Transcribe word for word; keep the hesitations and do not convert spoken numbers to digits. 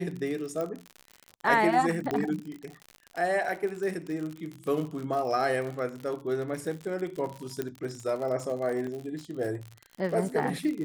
herdeiros, sabe? Ah, Aqueles é? herdeiros que. É, aqueles herdeiros que vão pro Himalaia, vão fazer tal coisa, mas sempre tem um helicóptero, se ele precisar, vai lá salvar eles onde eles estiverem. É verdade. Basicamente